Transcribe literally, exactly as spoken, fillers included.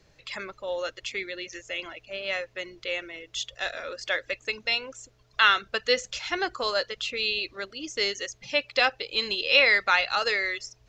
a chemical that the tree releases saying like, hey, I've been damaged, uh-oh, start fixing things. Um, but this chemical that the tree releases is picked up in the air by others